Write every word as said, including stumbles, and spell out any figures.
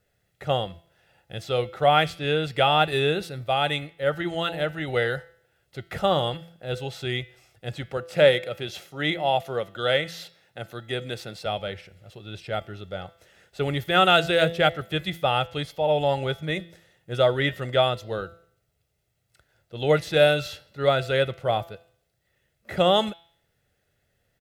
come. And so Christ is, God is, inviting everyone everywhere to come, as we'll see, and to partake of his free offer of grace and forgiveness and salvation. That's what this chapter is about. So when you found Isaiah chapter fifty-five, please follow along with me as I read from God's word. The Lord says through Isaiah the prophet, "Come